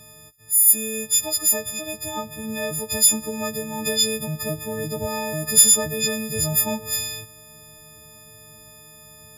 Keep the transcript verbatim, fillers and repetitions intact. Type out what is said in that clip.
Lorsque cette vérité infinie a vocation pour moi de m'engager dans le club pour les droits, que ce soit des jeunes ou des enfants.